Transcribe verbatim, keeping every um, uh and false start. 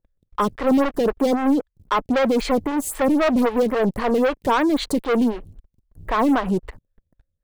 आक्रमणकर्त्यांनी आपल्या देशातील सर्व भव्य ग्रंथालये का नष्ट केली काय माहीत.